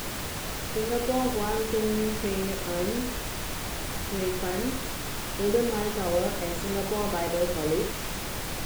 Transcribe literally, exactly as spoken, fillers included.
新加坡廣東配音會館 Student Mind Tower at Singapore Bible College.